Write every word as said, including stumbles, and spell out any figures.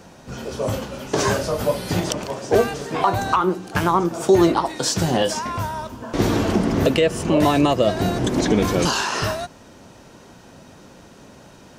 Oh, I'm, I'm, and I'm falling up the stairs. A gift from my mother. It's gonna turn.